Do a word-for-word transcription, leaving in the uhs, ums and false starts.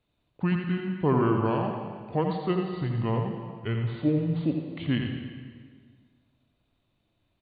Quintin Pereira, Constance Singam, and Foong Fook Kay.